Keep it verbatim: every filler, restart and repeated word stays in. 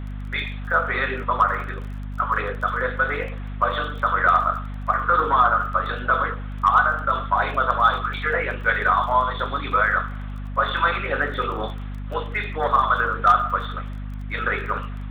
மிக்க பேரின்பம் அடைகிறோம். நம்முடைய தமிழ் என்பதே பசுந்தமிழாக பண்டொருமாறன் பசுந்தமிழ் ஆனந்தம் பாய்மதமாய் விஷிட எங்களில் ராமானுஜமுனி வேளம். பசுமைன்னு எதை சொல்லுவோம்? முத்தி போகாமல் இருந்தால் பசுமை. இன்றைக்கும்